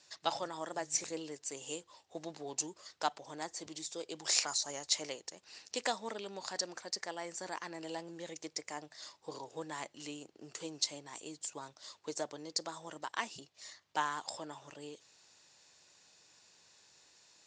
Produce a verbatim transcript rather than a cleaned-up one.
ba kgona hore ba tshireletsehe ho bobodu kapo hona tshebediso e bohlaswa ya tjhelete. Ke ka hore le mokga Democratic Alliance re ananelang mme re ketekang hore hona le ntho e ntjha ena e tswang ho etsa bonnete ba hore baahi ba kgona hore